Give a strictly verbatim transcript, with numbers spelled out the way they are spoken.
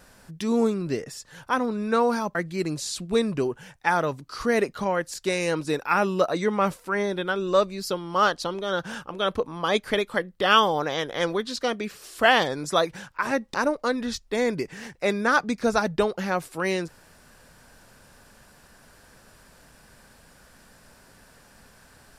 doing this. I don't know how are getting swindled out of credit card scams. And I lo- you're my friend and I love you so much. I'm gonna I'm gonna put my credit card down and, and we're just gonna be friends. Like I I don't understand it. And not because I don't have friends.